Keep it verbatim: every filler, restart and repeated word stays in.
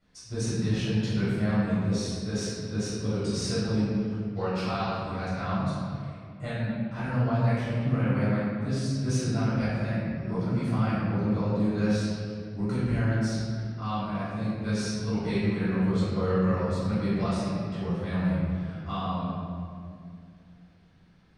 this addition to their family, this, this, this, whether it's a sibling or a child who has Downs. And I don't know why that came to me right away. I'm like, this, this is not a bad thing. We're gonna be fine. We're gonna be able to do this. We're good parents. Um, and I think this little baby, we didn't know if it was a boy or a girl, is gonna be a blessing to our family. Um,